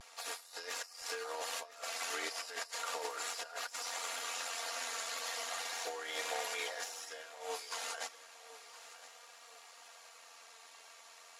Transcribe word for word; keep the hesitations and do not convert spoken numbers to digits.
six zero five three six Cortex Orimomi S L